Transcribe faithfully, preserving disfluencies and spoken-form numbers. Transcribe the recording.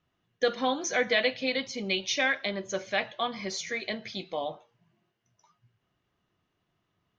The poems are dedicated to nature and its effect on history and people.